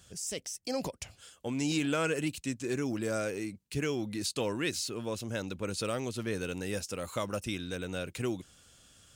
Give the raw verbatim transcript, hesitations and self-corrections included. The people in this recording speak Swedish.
sex inom kort. Om ni gillar riktigt roliga krog-stories och vad som händer på restaurang och så vidare när gästerna sjabblar till eller när krog